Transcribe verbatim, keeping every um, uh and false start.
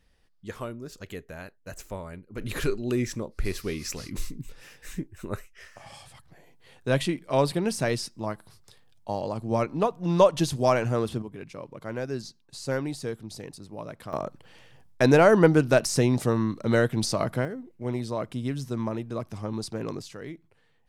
you're homeless. I get that. That's fine. But you could at least not piss where you sleep. like, oh, fuck me. Actually, I was going to say, like, oh, like, why, not, not just why don't homeless people get a job? Like, I know there's so many circumstances why they can't. And then I remembered that scene from American Psycho when he's like, he gives the money to like the homeless man on the street.